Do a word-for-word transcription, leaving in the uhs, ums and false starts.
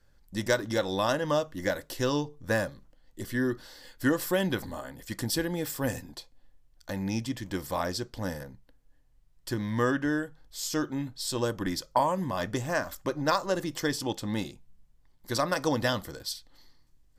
You got you got to line them up. You got to kill them. If you're if you're a friend of mine, if you consider me a friend, I need you to devise a plan to murder certain celebrities on my behalf, but not let it be traceable to me, because I'm not going down for this.